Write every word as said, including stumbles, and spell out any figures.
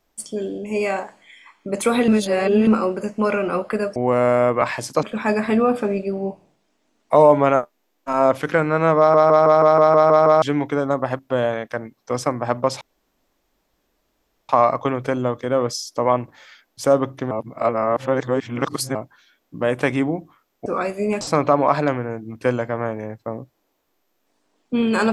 اللي هي بتروح الجيم او بتتمرن او كده، وحسيت له حاجة حلوة فبيجيبوه. اه ما انا آه، فكرة ان انا بقى بقى- بقى- بقى- بقى- بقى- بقى- بقى جيم وكده، إن انا بحب يعني، كان كنت مثلا بحب اصحى اكل نوتيلا وكده، بس طبعا بسبب الكمية انا فرقت كويس في اللاكتوز، بقيت اجيبه، بتبقوا عايزين ياك- اصلا طعمه احلى من النوتيلا كمان يعني، فاهم. مم، انا